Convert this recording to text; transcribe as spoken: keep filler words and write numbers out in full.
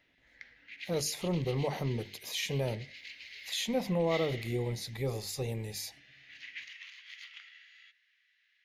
Asefru n Ben Muḥemmed Tecnam, tecna-t Newwara deg yiwen seg yiḍebsiyen-is.